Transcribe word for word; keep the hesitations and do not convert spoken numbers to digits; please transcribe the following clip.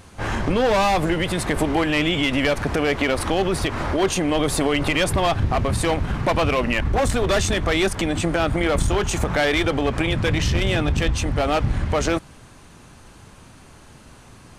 Ну а в любительской футбольной лиге «Девятка ТВ» Кировской области очень много всего интересного. Обо всем поподробнее. После удачной поездки на чемпионат мира в Сочи ФК «Ирида» было принято решение начать чемпионат по женскому